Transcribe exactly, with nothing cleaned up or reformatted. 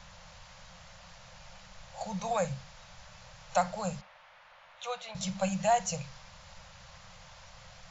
Худой такой тетеньки поедатель.